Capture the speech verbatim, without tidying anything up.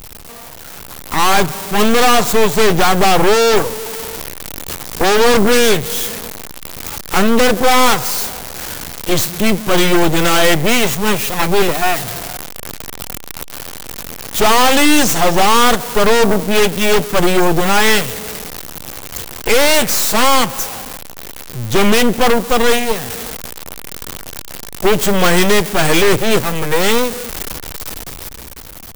आज पंद्रह सौ से ज्यादा रोड, ओवरब्रिज, अंडरपास, इसकी परियोजनाएं भी इसमें शामिल है। चालीस हजार करोड़ रुपए की ये परियोजनाएं एक साथ जमीन पर उतर रही है। कुछ महीने पहले ही हमने